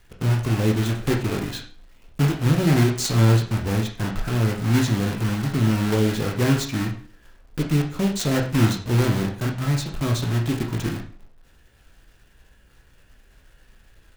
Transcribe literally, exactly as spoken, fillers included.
like the labours of Hercules. It not only its size and weight and power of using them in living new ways against you, but the occult side is, along with, an unsurpassable difficulty.